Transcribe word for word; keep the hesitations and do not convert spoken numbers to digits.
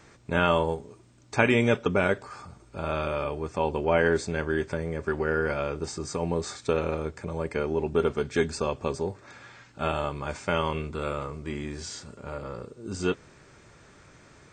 Now, tidying up the back uh, with all the wires and everything everywhere, uh, this is almost uh, kind of like a little bit of a jigsaw puzzle. Um, I found uh, these uh, zip